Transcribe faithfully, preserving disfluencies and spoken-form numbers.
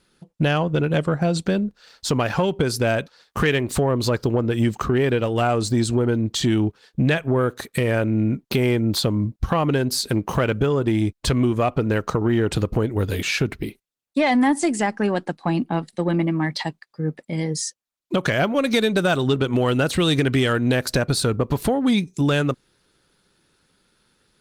now than it ever has been. So my hope is that creating forums like the one that you've created allows these women to network and gain some prominence and credibility to move up in their career to the point where they should be. Yeah, and that's exactly what the point of the Women in MarTech group is. Okay, I want to get into that a little bit more, and that's really going to be our next episode. But before we land the